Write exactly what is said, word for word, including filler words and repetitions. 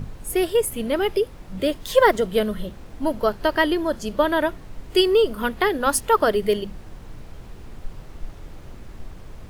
ସେହି ସିନେମାଟି ଦେଖିବା ଯୋଗ୍ୟ ନୁହେଁ। ମୁଁ ଗତକାଲି ମୋ ଜୀବନର ତିନି ଘଣ୍ଟା ନଷ୍ଟ କରିଦେଲି।